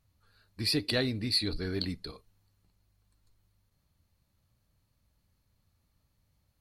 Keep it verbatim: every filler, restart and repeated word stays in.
Dice que hay indicios de delito.